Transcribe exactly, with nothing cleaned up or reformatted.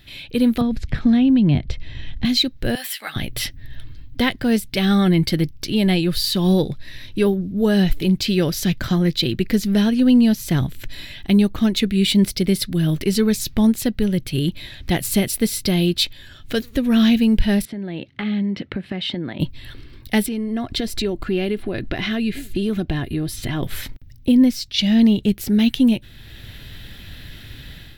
It involves claiming it as your birthright. That goes down into the D N A, your soul, your worth, into your psychology, because valuing yourself and your contributions to this world is a responsibility that sets the stage for thriving personally and professionally, as in not just your creative work, but how you feel about yourself. In this journey, it's making it